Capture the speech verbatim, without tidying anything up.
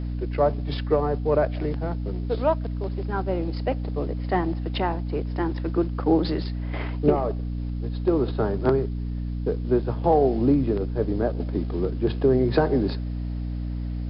to try to describe what actually happens. But Rock, of course, is now very respectable. It stands for charity, it stands for good causes. No, it's still the same. I mean, there's a whole legion of heavy metal people that are just doing exactly this.